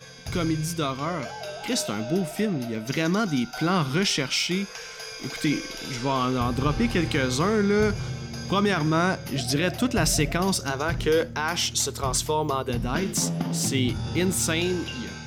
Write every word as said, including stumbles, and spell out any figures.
comédie d'horreur. Chris, c'est un beau film. Il y a vraiment des plans recherchés. Écoutez, je vais en, en dropper quelques-uns, là. Premièrement, je dirais toute la séquence avant que Ash se transforme en Deadites. C'est insane. Il y a